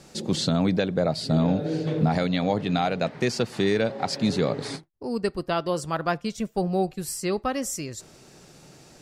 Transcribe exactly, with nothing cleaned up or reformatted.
Discussão e deliberação na reunião ordinária da terça-feira, às quinze horas. O deputado Osmar Baquite informou que o seu parecer